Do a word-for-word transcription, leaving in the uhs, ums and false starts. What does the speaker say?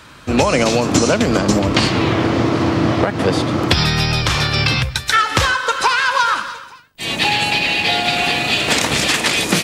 In the morning, I want what every man wants. Breakfast.